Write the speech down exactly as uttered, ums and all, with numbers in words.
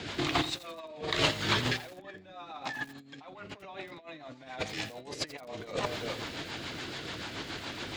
So I wouldn't, uh, I wouldn't put all your money on Matthew, but we'll see how it goes.